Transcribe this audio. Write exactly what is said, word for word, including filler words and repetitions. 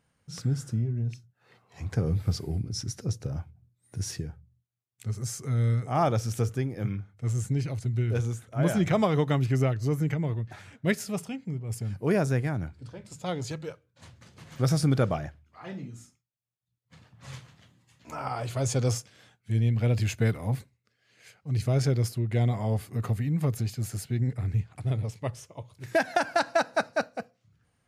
Mysterious. Hängt da irgendwas oben? Was ist das da? Das hier. Das ist, äh, Ah, das ist das Ding im... Das ist nicht auf dem Bild. Das ist, ah, du musst ja. in die Kamera gucken, habe ich gesagt. Du sollst in die Kamera gucken. Möchtest du was trinken, Sebastian? Oh ja, sehr gerne. Getränk des Tages. Ich habe ja... Was hast du mit dabei? Einiges. Ah, ich weiß ja, dass... Wir nehmen relativ spät auf. Und ich weiß ja, dass du gerne auf äh, Koffein verzichtest. Deswegen... Ah nee, Ananas magst du auch nicht.